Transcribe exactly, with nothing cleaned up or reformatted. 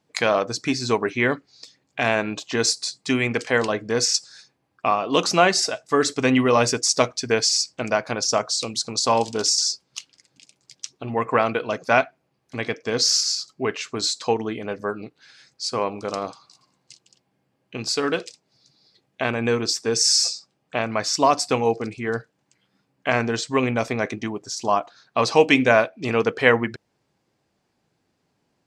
uh, this piece is over here, and just doing the pair like this. Uh, it looks nice at first, but then you realize it's stuck to this, and that kind of sucks. So I'm just going to solve this and work around it like that. And I get this, which was totally inadvertent. So I'm going to insert it. And I notice this, and my slots don't open here. And there's really nothing I can do with the slot. I was hoping that, you know, the pair would be